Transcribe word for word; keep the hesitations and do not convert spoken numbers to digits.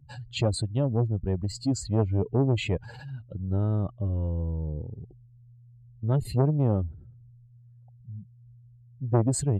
часу дня можно приобрести свежие овощи на, на ферме Дэвис Рейнджер.